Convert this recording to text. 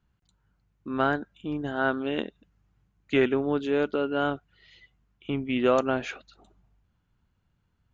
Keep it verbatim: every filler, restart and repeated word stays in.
من این همه گلومو جر دادم این بیدار نشد.